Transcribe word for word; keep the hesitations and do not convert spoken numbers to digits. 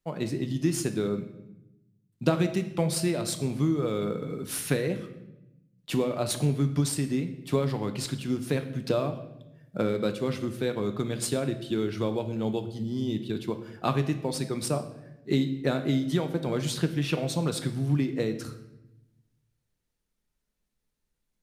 Et, et l'idée, c'est de, d'arrêter de penser à ce qu'on veut euh, faire, tu vois, à ce qu'on veut posséder, tu vois, genre, qu'est-ce que tu veux faire plus tard? Euh, bah, tu vois, je veux faire euh, commercial et puis euh, je veux avoir une Lamborghini et puis euh, tu vois, arrêtez de penser comme ça. Et, et, et il dit en fait, on va juste réfléchir ensemble à ce que vous voulez être.